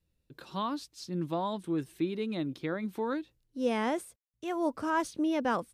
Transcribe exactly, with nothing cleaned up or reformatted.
Costs involved with feeding and caring for it? Yes, it will cost me about